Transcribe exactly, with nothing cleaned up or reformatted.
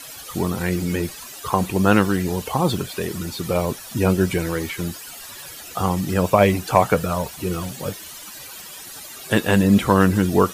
when I make complimentary or positive statements about younger generations. Um, you know, if I talk about, you know, like an, an intern who's worked